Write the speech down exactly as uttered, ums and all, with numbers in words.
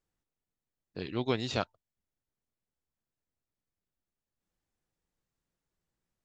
对，如果你想，